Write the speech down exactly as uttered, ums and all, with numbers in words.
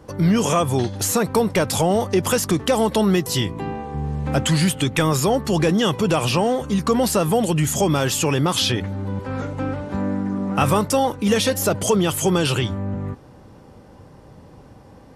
Murravo, cinquante-quatre ans et presque quarante ans de métier. À tout juste quinze ans, pour gagner un peu d'argent, il commence à vendre du fromage sur les marchés. À vingt ans, il achète sa première fromagerie.